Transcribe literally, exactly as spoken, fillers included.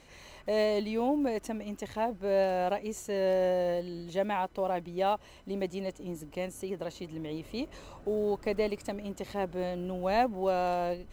اليوم تم انتخاب رئيس الجماعة الترابية لمدينة إنزكان السيد رشيد المعيفي، وكذلك تم انتخاب النواب